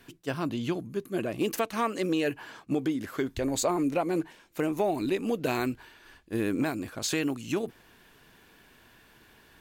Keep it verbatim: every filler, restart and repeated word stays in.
Micke hade jobbigt med det där. Inte för att han är mer mobilsjuk än oss andra, men för en vanlig modern eh, människa så är det nog jobb.